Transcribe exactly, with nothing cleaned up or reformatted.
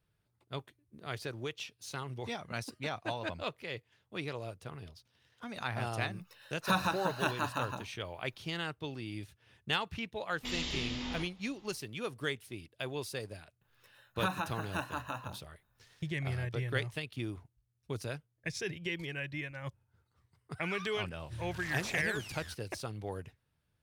Okay, I said which soundboard? Yeah, I said, yeah, all of them. Okay, well, you got a lot of toenails. I mean, I have um, ten. That's a horrible way to start the show. I cannot believe now people are thinking. I mean, you listen. You have great feet. I will say that, but the toenail thing. I'm sorry. He gave me an uh, idea. But great, now. Thank you. What's that? I said he gave me an idea. Now I'm gonna do it oh, no. over your I, chair. I never touched that sunboard.